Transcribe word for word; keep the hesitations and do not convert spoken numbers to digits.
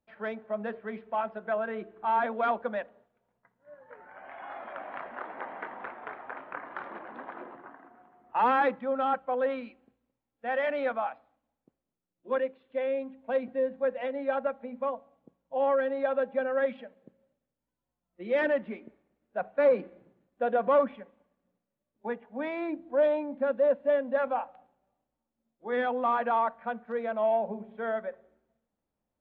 shrink from this responsibility, I welcome it. I do not believe that any of us would exchange places with any other people or any other generation. The energy, the faith, the devotion which we bring to this endeavor will light our country and all who serve it.